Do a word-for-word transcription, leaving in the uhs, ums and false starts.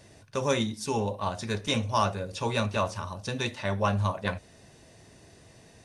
都会做啊、呃、这个电话的抽样调查哈，针对台湾哈两。